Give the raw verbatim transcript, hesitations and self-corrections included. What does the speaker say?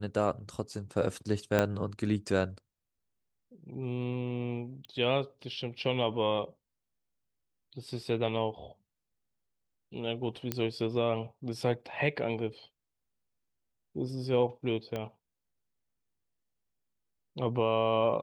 Daten trotzdem veröffentlicht werden und geleakt werden. Mm, ja, das stimmt schon, aber das ist ja dann auch, na gut, wie soll ich es sagen? Das ist halt Hackangriff. Das ist ja auch blöd, ja. Aber